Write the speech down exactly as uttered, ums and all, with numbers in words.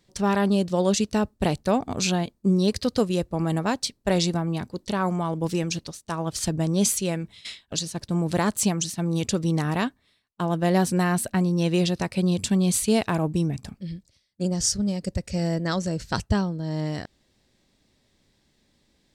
Tváranie je dôležitá preto, že niekto to vie pomenovať, prežívam nejakú traumu alebo viem, že to stále v sebe nesiem, že sa k tomu vraciam, že sa mi niečo vynára, ale veľa z nás ani nevie, že také niečo nesie a robíme to. Mhm. Nina, sú nejaké také naozaj fatálne